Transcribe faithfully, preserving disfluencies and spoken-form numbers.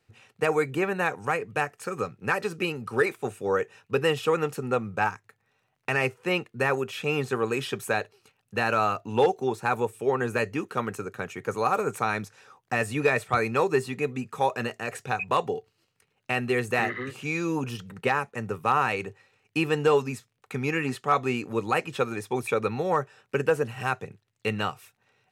that we're giving that right back to them. Not just being grateful for it, but then showing them to them back. And I think that would change the relationships that that uh, locals have with foreigners that do come into the country. Because a lot of the times, as you guys probably know this, you can be caught in an expat bubble. And there's that mm-hmm. huge gap and divide, even though these communities probably would like each other, they spoke to each other more, but it doesn't happen enough.